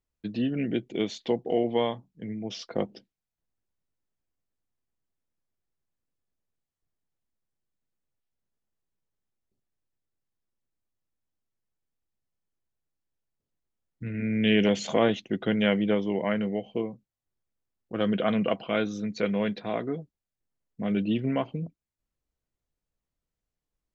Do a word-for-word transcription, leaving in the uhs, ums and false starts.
Steven mit äh, Stopover in Muscat. Nee, das reicht. Wir können ja wieder so eine Woche oder mit An- und Abreise sind es ja neun Tage Malediven machen.